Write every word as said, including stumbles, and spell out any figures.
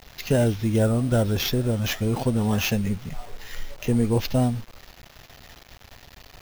که از دیگران در رشته دانشگاهی خودمان شنیدیم که می‌گفتند